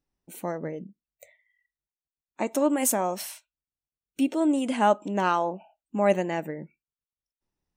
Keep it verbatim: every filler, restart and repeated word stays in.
forward. I told myself, people need help now more than ever.